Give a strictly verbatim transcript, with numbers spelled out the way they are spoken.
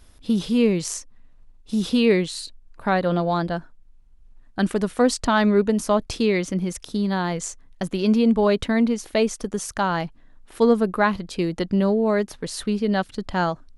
"He hears! He hears!" cried Onawandah. And for the first time Reuben saw tears in his keen eyes as the Indian boy turned his face to the sky, full of a gratitude that no words were sweet enough to tell.